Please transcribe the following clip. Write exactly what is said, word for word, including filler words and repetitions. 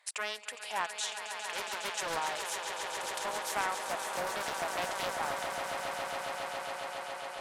Strain to catch, individualize, the tone sounds that floated in the memory about it.